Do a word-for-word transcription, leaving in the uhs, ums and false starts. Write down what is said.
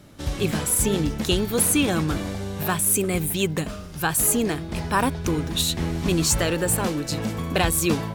E vacine quem você ama. Vacina é vida. Vacina é para todos. Ministério da Saúde. Brasil.